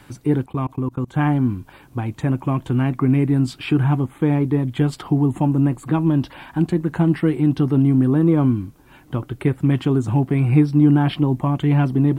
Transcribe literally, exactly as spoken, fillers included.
It's eight o'clock local time. By ten o'clock tonight, Grenadians should have a fair idea just who will form the next government and take the country into the new millennium. Doctor Keith Mitchell is hoping his new National Party has been able